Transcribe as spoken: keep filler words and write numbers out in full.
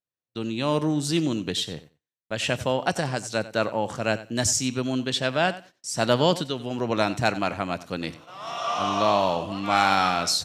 دنیا روزیمون بشه و شفاعت حضرت در آخرت نصیبمون بشود، صلوات دوم رو بلندتر مرحمت کنید. اللهم